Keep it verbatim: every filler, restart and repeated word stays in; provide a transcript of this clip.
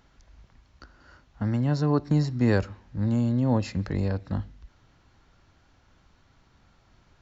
а меня зовут не сбер мне не очень приятно